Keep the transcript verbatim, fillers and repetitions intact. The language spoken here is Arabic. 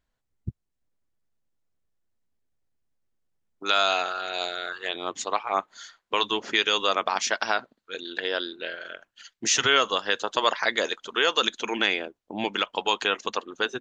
لا، يعني انا بصراحة برضو في رياضة انا بعشقها، اللي هي ال- مش رياضة، هي تعتبر حاجة إلكترو... رياضة إلكترونية هم بيلقبوها كده الفترة اللي فاتت،